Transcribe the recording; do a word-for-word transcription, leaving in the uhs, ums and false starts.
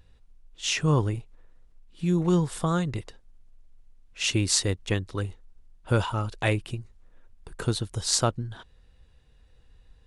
"Surely you will find it," she said gently, her heart aching because of the sudden